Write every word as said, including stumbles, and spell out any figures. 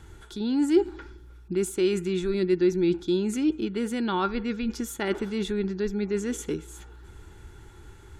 quinze de seis de junho de dois mil e quinze e dezenove de vinte e sete de junho de dois mil e dezesseis.